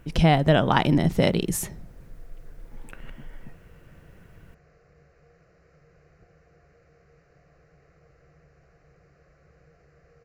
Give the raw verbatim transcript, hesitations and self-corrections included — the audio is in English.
care that are like in their thirties?